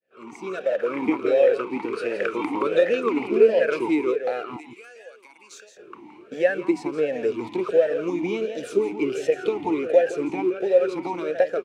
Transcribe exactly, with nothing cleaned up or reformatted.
Medicina para poner un poco de sopito en cero. Cuando digo los tres me refiero a y antes a Méndez. Los tres jugaron muy bien y fue el sector por el cual Central pudo haber sacado una ventaja.